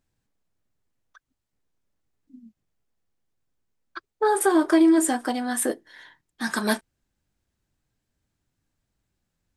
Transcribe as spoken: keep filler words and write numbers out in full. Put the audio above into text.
そうそう、わかります、わかります。なんか、ま、